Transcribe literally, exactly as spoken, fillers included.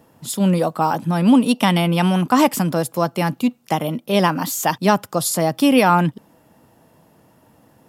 sun, joka noin mun ikäinen ja mun kahdeksantoistavuotiaan tyttären elämässä jatkossa. Ja kirja on